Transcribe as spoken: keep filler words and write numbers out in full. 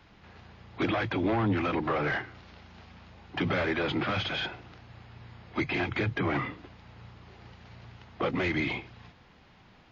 We'd like to warn your little brother. Too bad he doesn't trust us. We can't get to him. But maybe